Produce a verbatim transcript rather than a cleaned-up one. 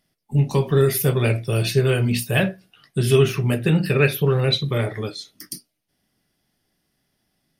Un cop restablerta la seva amistat, les dues prometen que res tornarà a separar-les.